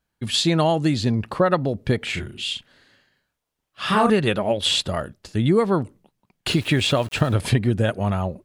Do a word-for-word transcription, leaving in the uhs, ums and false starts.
You've seen all these incredible pictures. How did it all start? Do you ever kick yourself trying to figure that one out?